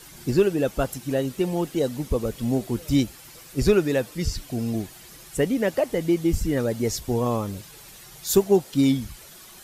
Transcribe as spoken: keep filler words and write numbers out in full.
ezolo bela particularité mote ya groupe abatu moko te ezolo bela plus Congo. Ça dit na kata D D C na ba diaspora wana soko kei